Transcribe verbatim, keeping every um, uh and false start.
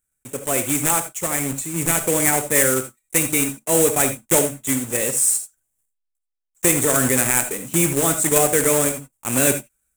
to play. He's not trying to, he's not going out there thinking, oh, if I don't do this, things aren't going to happen. He wants to go out there going, I'm going to